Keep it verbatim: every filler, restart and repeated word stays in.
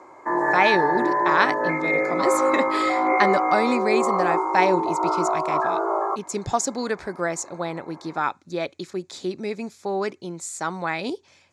failed at, inverted commas, and the only reason that I've failed is because I gave up. It's impossible to progress when we give up, yet if we keep moving forward in some way,